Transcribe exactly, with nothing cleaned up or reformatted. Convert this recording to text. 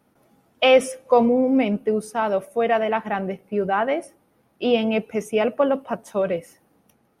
Es comúnmente usado fuera de las grandes ciudades y en especial por los pastores.